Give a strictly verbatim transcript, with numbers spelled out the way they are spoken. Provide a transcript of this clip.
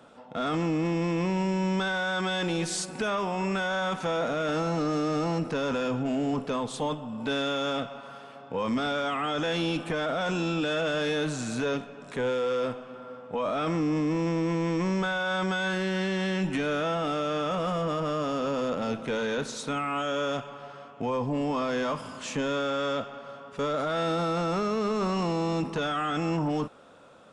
أما من استغنى فأنت له تصدى وما عليك ألا يزكى وأما من جاءك يسعى وهو يخشى فأنت عنه